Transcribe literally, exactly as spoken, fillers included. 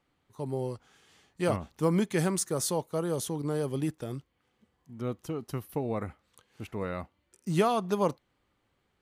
Kommer, ja, ja, det var mycket hemska saker jag såg när jag var liten. Det var t- tuffa år, förstår jag. Ja, det var